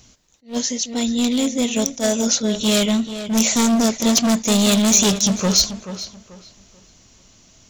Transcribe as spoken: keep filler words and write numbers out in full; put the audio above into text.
Los españoles derrotados huyeron, dejando atrás materiales y equipos.